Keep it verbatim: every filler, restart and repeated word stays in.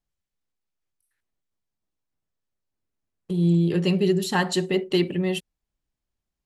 E eu tenho pedido o chat G P T para me